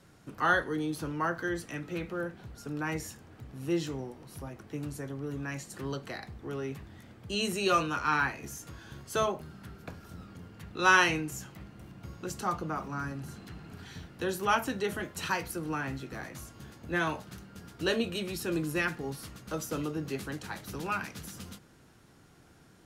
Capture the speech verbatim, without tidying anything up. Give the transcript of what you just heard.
Art, we're gonna use some markers and paper, some nice visuals, like things that are really nice to look at, really easy on the eyes. So lines, let's talk about lines. There's lots of different types of lines, you guys. Now, let me give you some examples of some of the different types of lines.